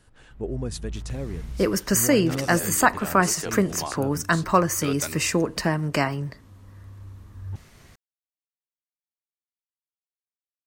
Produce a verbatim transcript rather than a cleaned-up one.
were almost vegetarians. It was perceived as the sacrifice of principles and policies for short-term gain.